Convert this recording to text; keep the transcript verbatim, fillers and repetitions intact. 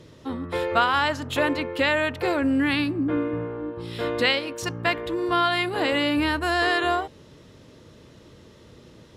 Buys a twenty carat gold ring, takes it back to Molly waiting at the door.